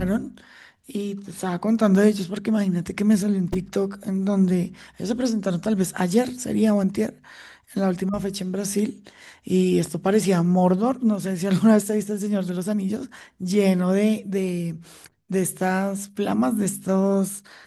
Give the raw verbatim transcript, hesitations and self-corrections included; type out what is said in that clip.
presentaron y te estaba contando de ellos porque imagínate que me salió un TikTok en donde ellos se presentaron tal vez ayer, sería o antier, en la última fecha en Brasil y esto parecía Mordor, no sé si alguna vez te viste El Señor de los Anillos, lleno de, de, de estas flamas, de estos,